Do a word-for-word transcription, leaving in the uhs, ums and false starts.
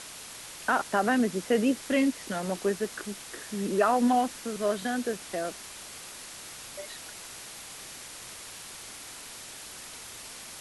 Ah, tá bem, mas isso é diferente, não é uma coisa que, que almoças ou jantas, certo? Tens